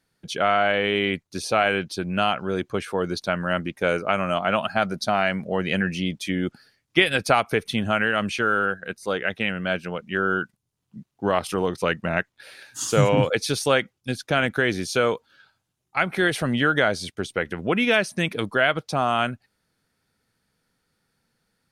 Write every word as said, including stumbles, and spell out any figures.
which I decided to not really push forward this time around because I don't know. I don't have the time or the energy to get in the top fifteen hundred. I'm sure it's like, I can't even imagine what your roster looks like, Mac. So it's just like, it's kind of crazy. So I'm curious from your guys' perspective, what do you guys think of Graviton